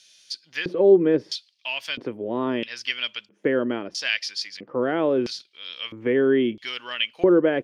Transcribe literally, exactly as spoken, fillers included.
This Ole Miss offensive line has given up a fair amount of sacks this season. Corral is a very good running quarterback.